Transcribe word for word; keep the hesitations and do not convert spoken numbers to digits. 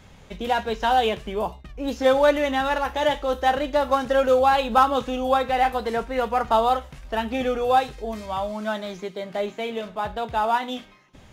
Metí la pesada y activó. Y se vuelven a ver las caras Costa Rica contra Uruguay. Vamos Uruguay, carajo, te lo pido por favor. Tranquilo Uruguay. uno a uno en el setenta y seis lo empató Cavani.